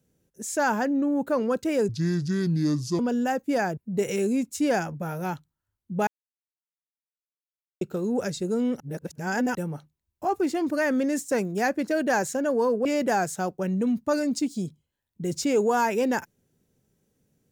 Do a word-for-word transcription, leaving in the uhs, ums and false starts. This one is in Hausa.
sa hannu kan wata yarjejeniyar zaman lafiya da Eritrea bara, bayan shekaru ashirin da takaddama. Ofishin Firayim Ministan ya fitar da sanarwar waje da saƙonnin farin ciki da cewa yana